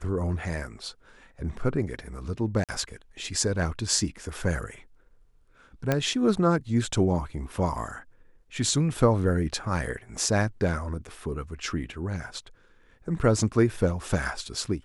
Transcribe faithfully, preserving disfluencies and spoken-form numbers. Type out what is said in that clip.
her own hands, and putting it in a little basket, she set out to seek the fairy. But as she was not used to walking far, she soon felt very tired and sat down at the foot of a tree to rest, and presently fell fast asleep.